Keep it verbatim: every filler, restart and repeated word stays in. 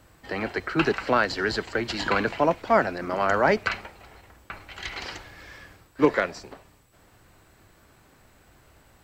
If the crew that flies her is afraid she's going to fall apart on them, am I right? Look, Anson.